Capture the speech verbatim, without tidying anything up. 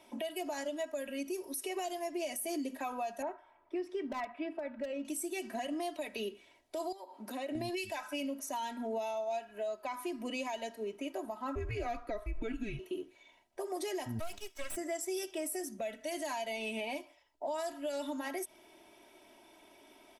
Scooter के बारे में पढ़ रही थी, उसके बारे में भी ऐसे लिखा हुआ था कि उसकी बैटरी फट गई, किसी के घर में फटी, तो वो घर में भी काफी नुकसान हुआ और काफी बुरी हालत हुई थी, तो वहां पे भी आग काफी बढ़ गई थी। तो मुझे लगता है कि जैसे जैसे ये केसेस बढ़ते जा रहे हैं और हमारे